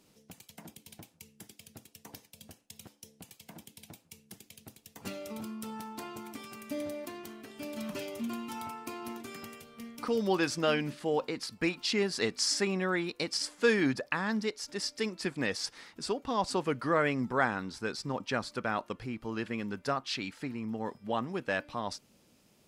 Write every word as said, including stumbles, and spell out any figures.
Cornwall is known for its beaches, its scenery, its food and its distinctiveness. It's all part of a growing brand that's not just about the people living in the duchy feeling more at one with their past